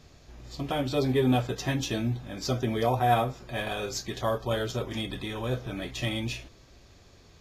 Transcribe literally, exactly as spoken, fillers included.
sometimes doesn't get enough attention, and it's something we all have as guitar players that we need to deal with, and they change